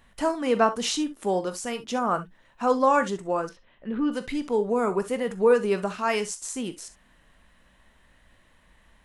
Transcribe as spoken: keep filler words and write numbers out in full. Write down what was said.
Tell me about the sheepfold of Saint John, how large it was, and who the people were within it worthy of the highest seats.